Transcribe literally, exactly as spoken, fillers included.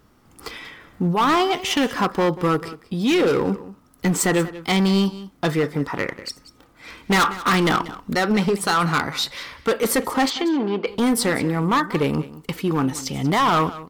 Why should a couple book you instead of any of your competitors? Now, I know that may sound harsh, but it's a question you need to answer in your marketing if you want to stand out